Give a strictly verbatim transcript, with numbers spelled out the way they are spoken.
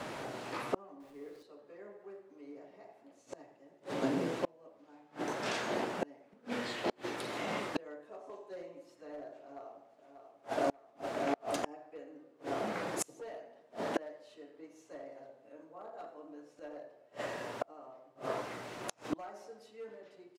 phone here, so bear with me a half a second. Let me pull up my thing. There are a couple things that uh, uh, uh, have been uh, said that should be said, and one of them is that uh, License Unity